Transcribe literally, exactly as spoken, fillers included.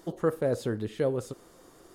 professor to show us